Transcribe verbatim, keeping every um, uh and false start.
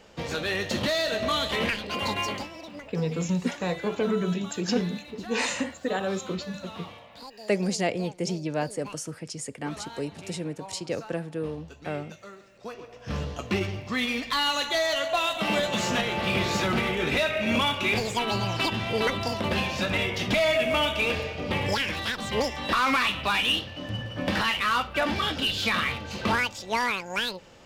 Taky mě to zní tak jako opravdu dobrý cvičení, který ráda vyzkouším taky. Tak možná i někteří diváci a posluchači se k nám připojí, protože mi to přijde opravdu... Uh... All right, buddy. Cut out the monkey shines. Watch your length.